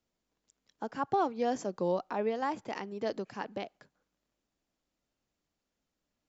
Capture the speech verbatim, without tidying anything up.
A couple of years ago I realised that I needed to cut back